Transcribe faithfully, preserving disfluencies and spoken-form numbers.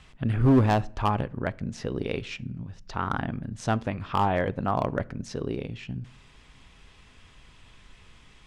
And who hath taught it reconciliation with time, and something higher than all reconciliation?